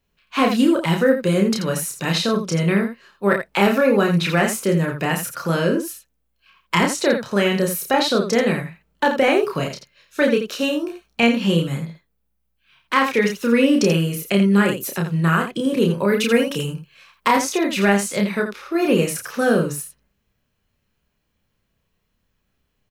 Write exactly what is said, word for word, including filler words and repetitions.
Have you ever been to a special dinner where everyone dressed in their best clothes? Esther planned a special dinner, a banquet, for the king and Haman. After three days and nights of not eating or drinking, Esther dressed in her prettiest clothes.